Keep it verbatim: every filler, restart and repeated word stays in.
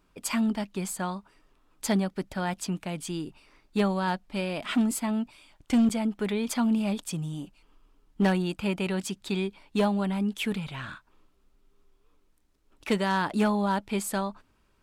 장 밖에서 저녁부터 아침까지 여호와 앞에 항상 등잔불을 정리할지니 너희 대대로 지킬 영원한 규례라. 그가 여호와 앞에서